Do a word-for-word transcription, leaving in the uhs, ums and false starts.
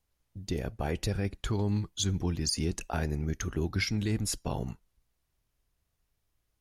Der Beiterekturm symbolisiert einen mythologischen Lebensbaum.